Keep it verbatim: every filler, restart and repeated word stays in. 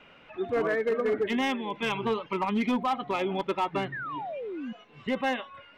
नहीं नहीं, वहाँ पे हम तो प्रधान जी के ऊपर तो, तो मौके पे आता है जे पे